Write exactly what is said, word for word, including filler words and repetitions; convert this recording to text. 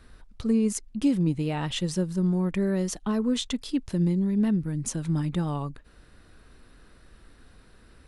Please give me the ashes of the mortar, as I wish to keep them in remembrance of my dog.